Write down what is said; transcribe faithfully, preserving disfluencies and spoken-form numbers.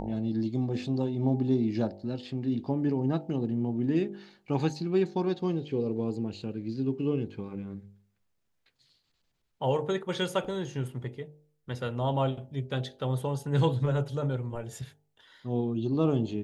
Yani ligin başında Immobile'yi yücelttiler. Şimdi ilk on bir oynatmıyorlar Immobile'yi. Rafa Silva'yı forvet oynatıyorlar bazı maçlarda. Gizli dokuz oynatıyorlar yani. Avrupa'daki başarısı hakkında ne düşünüyorsun peki? Mesela namağlup ligden çıktı ama sonrasında ne oldu ben hatırlamıyorum maalesef. O yıllar önce